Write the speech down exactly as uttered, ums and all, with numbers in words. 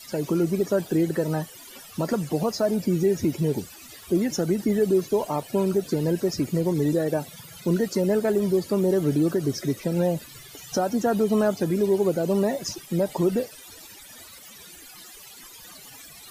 Psychology के साथ trade करना है, मतलब बहुत सारी चीज़ें सीखने को। तो ये सभी चीज़ें दोस्तों आपको उनके चैनल पे सीखने को मिल जाएगा। उनके चैनल का लिंक दोस्तों मेरे वीडियो के डिस्क्रिप्शन में है। साथ ही साथ दोस्तों मैं आप सभी लोगों को बता दूं, मैं मैं खुद